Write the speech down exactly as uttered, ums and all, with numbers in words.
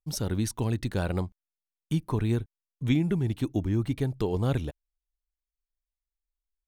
Service quality കാരണം ഈ courier വീണ്ടും എനിക്ക് ഉപയോഗിക്കാൻ തോന്നാറില്ല.